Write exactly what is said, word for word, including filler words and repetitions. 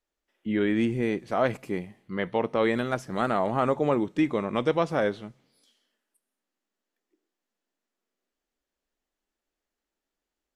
Y hoy dije, ¿sabes qué? Me he portado bien en la semana, vamos a no como el gustico, ¿no? ¿No te pasa eso?